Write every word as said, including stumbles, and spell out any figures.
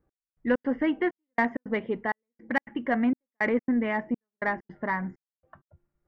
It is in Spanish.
Los aceites y grasas vegetales prácticamente carecen de ácidos grasos trans.